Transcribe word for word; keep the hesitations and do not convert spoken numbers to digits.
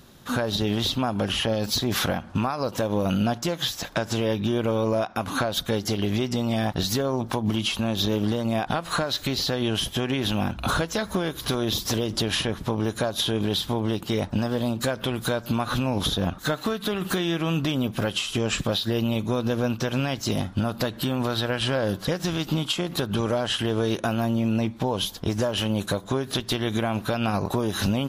Абхазии весьма большая цифра. Мало того, на текст отреагировало абхазское телевидение, сделал публичное заявление Абхазский союз туризма. Хотя кое-кто из встретивших публикацию в республике наверняка только отмахнулся. Какой только ерунды не прочтешь в последние годы в интернете, но таким возражают. Это ведь не чей-то дурашливый анонимный пост и даже не какой-то телеграм-канал, коих нынче